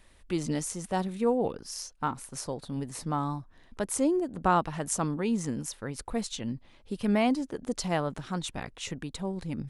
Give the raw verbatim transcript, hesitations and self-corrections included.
"Business is that of yours?" asked the Sultan with a smile, but seeing that the barber had some reasons for his question, he commanded that the tale of the hunchback should be told him.